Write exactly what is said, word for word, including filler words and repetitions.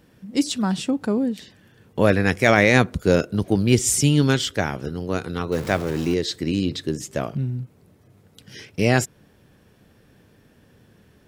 Isso te machuca hoje? Olha, naquela época, no comecinho machucava, não, não aguentava ler as críticas e tal. Hum. Essa